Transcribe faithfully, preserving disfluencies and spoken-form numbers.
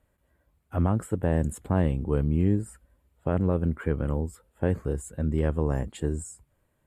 Amongst the bands playing were Muse, Fun Lovin' Criminals, Faithless and The Avalanches.